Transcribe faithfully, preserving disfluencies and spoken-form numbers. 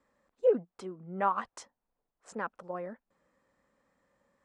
"You do not," snapped the lawyer.